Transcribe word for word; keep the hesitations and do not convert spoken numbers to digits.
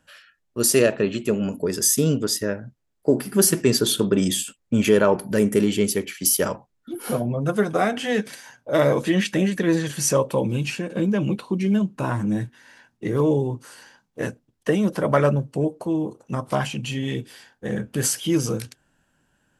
Você acredita em alguma coisa assim? Você, o que que você pensa sobre isso, em geral, da inteligência artificial? Então, na verdade, eh, o que a gente tem de inteligência artificial atualmente ainda é muito rudimentar, né? Eu eh, tenho trabalhado um pouco na parte de eh, pesquisa